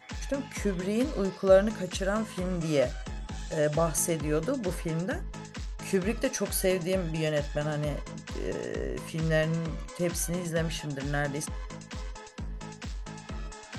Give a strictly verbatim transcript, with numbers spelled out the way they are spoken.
Kubrick'in uykularını kaçıran film diye e, bahsediyordu bu filmden. Kubrick de çok sevdiğim bir yönetmen. Hani e, filmlerinin hepsini izlemişimdir neredeyse.